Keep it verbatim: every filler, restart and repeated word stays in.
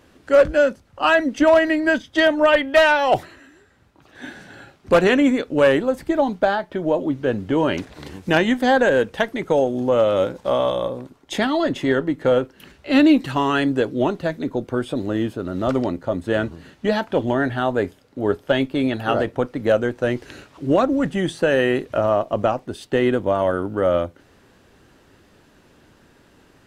Goodness, I'm joining this gym right now. But anyway, let's get on back to what we've been doing. Now, you've had a technical uh, uh, challenge here, because any time that one technical person leaves and another one comes in, mm-hmm. you have to learn how they were thinking and how right. they put together things. What would you say uh, about the state of our uh,